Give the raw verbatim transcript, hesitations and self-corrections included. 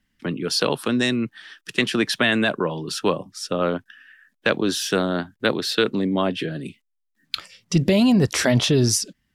yourself, and then potentially expand that role as well. So that was uh, that was certainly my journey. Did being in the trenches